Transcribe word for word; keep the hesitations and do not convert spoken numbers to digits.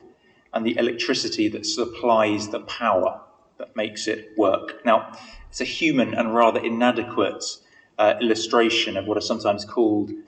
and the electricity that supplies the power that makes it work. Now, it's a human and rather inadequate uh, illustration of what are sometimes called